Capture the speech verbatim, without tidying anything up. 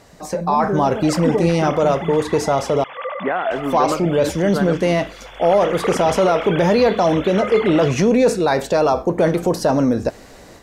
आठ मार्केट्स मिलती हैं यहाँ पर आपको, उसके साथ साथ फास्ट फूड रेस्टोरेंट्स मिलते हैं, और उसके साथ साथ आपको बहरिया टाउन के अंदर एक लग्जूरियस लाइफस्टाइल आपको ट्वेंटी फोर सेवन मिलता है।